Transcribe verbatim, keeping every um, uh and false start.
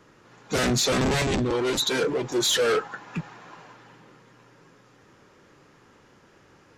Then suddenly he noticed it with his start.